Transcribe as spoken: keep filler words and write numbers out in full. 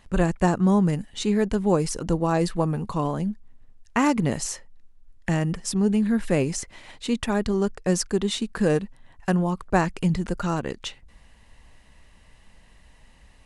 But at that moment she heard the voice of the wise woman calling, "Agnes!" And, smoothing her face, she tried to look as good as she could and walked back into the cottage.